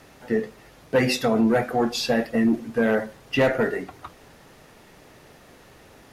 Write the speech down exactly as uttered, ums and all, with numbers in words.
based on records set in their Jeopardy!